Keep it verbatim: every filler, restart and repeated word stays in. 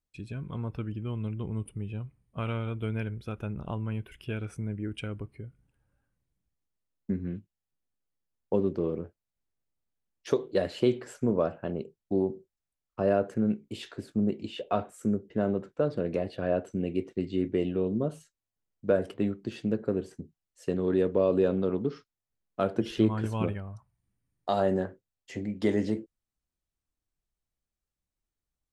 diyeceğim ama tabii ki de onları da unutmayacağım. Ara ara dönerim. Zaten Almanya Türkiye arasında bir uçağa bakıyor. Hı hı. O da doğru. Çok ya şey kısmı var hani bu hayatının iş kısmını, iş aksını planladıktan sonra gerçi hayatın ne getireceği belli olmaz. Belki de yurt dışında kalırsın. Seni oraya bağlayanlar olur. Artık şey İhtimali var kısmı. ya. Aynen. Çünkü gelecek